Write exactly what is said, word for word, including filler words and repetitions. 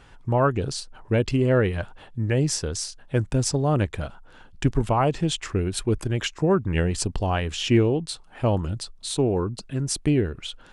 Margus, Retiaria, Nasus, and Thessalonica, to provide his troops with an extraordinary supply of shields, helmets, swords, and spears,